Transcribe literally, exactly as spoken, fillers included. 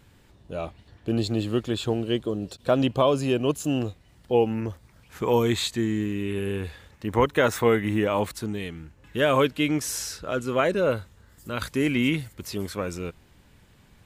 ja, bin ich nicht wirklich hungrig und kann die Pause hier nutzen, um für euch die, die Podcast-Folge hier aufzunehmen. Ja, heute ging es also weiter nach Delhi, beziehungsweise